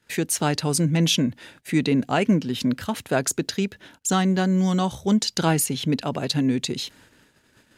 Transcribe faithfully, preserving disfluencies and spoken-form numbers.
für zweitausend Menschen. Für den eigentlichen Kraftwerksbetrieb seien dann nur noch rund dreißig Mitarbeiter nötig.